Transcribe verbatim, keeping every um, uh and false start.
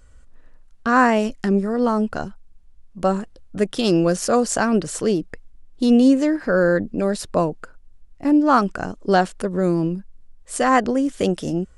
I am your Lanka." But the king was so sound asleep, he neither heard nor spoke, and Lanka left the room, sadly thinking